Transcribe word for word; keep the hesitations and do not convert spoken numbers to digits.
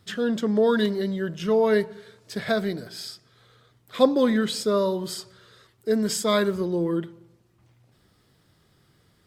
Turn to mourning and your joy to heaviness. Humble yourselves in the sight of the Lord,